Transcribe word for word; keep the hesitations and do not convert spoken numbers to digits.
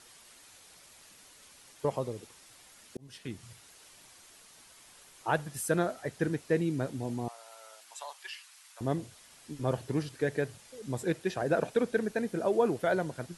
روح حضرتك ومشيت. عدت السنه الترم الثاني ما ما ما سقطتش، تمام، ما رحتلوش كده كده ما سقطتش عادي، رحت له الترم الثاني في الاول وفعلا ما خدتش